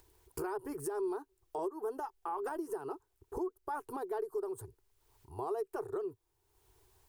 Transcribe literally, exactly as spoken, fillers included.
Traffic जाममा अरूभन्दा अगाडि जान फुटपाथमा गाडी कुदाउँछन्। मलाई त रन